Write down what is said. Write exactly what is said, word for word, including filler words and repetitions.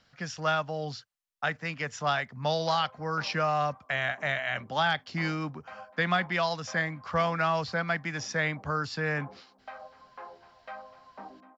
levels. I think it's like Moloch worship and, and Black Cube. They might be all the same. Kronos, that might be the same person.